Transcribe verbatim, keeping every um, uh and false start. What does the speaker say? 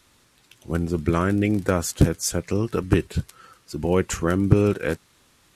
When the blinding dust had settled a bit, the boy trembled at